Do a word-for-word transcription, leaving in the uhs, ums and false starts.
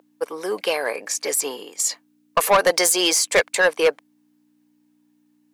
with Lou Gehrig's disease, before the disease stripped her of the ability